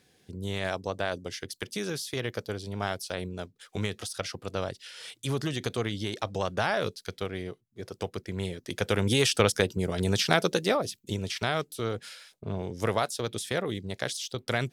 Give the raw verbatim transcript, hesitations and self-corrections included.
не обладают большой экспертизой в сфере, которые занимаются, а именно умеют просто хорошо продавать. И вот люди, которые ей обладают, которые этот опыт имеют, и которым есть что рассказать миру, они начинают это делать и начинают ну, врываться в эту сферу. И мне кажется, что тренд